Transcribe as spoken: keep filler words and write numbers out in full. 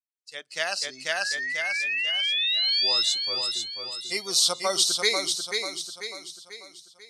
Ted Cassidy, Ted Cassidy, Ted Cassidy, Ted Cassidy was supposed was to. He was supposed to be.